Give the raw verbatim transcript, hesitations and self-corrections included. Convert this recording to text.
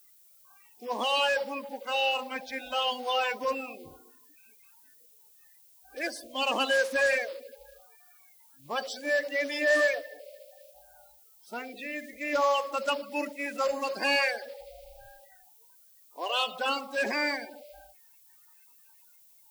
तो हाय गुल पुकार मैं चिल्लाऊं हाय गुल। इस मरहले से बचने के लिए संजीदगी और तदब्बुर की जरूरत है। और आप जानते हैं